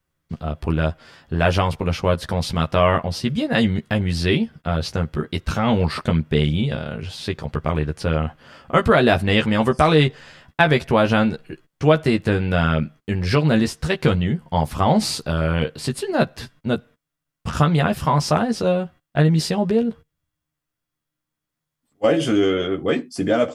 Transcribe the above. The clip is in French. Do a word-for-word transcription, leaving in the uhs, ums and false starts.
euh, pour le, l'Agence pour le choix du consommateur. On s'est bien amu- amusé. Euh, c'est un peu étrange comme pays. Euh, je sais qu'on peut parler de ça un peu à l'avenir, mais on veut parler avec toi, Jeanne. Toi, tu es une, euh, une journaliste très connue en France. Euh, c'est-tu notre, notre première Française euh, à l'émission, Bill? Oui, je... ouais, c'est bien la